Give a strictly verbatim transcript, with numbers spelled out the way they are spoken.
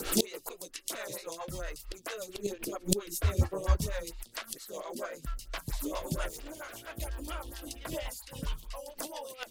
We equipped with the cash, so our way. We done, we hit the top of the way, stand for all day. Let's go our way. Let's go our way. I got the mouth, we get nasty. Oh boy,